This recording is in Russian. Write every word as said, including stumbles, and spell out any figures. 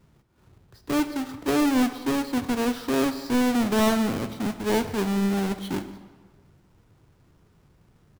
Кстати, в школе у всех все хорошо, сын Даня очень плохо меня учит.